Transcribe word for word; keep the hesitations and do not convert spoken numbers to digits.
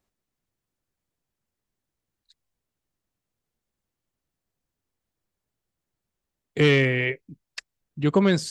Eh, yo comencé